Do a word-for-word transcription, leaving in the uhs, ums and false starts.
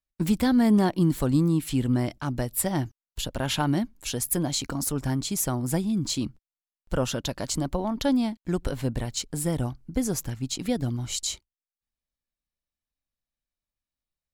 Witamy na infolinii firmy A B C. Przepraszamy, wszyscy nasi konsultanci są zajęci. Proszę czekać na połączenie lub wybrać zero, by zostawić wiadomość.